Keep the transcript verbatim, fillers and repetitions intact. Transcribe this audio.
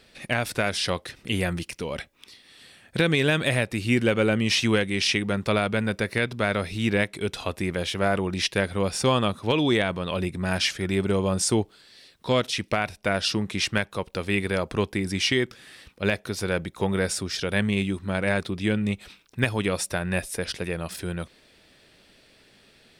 Elvtársak, Éjen Viktor. Remélem, e heti hírlevelem is jó egészségben talál benneteket, bár a hírek öt-hat éves várólistákról szólnak, valójában alig másfél évről van szó. Karcsi párttársunk is megkapta végre a protézisét, a legközelebbi kongresszusra reméljük már el tud jönni, nehogy aztán necces legyen a főnök.